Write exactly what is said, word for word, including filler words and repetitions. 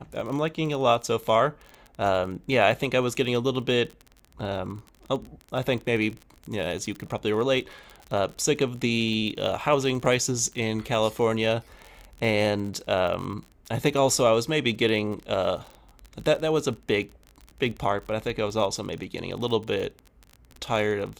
I'm liking it a lot so far. Um, yeah, I think I was getting a little bit, um, oh, I think maybe, yeah, as you could probably relate, uh, sick of the uh, housing prices in California, and um, I think also I was maybe getting, uh, that that was a big, big part, but I think I was also maybe getting a little bit tired of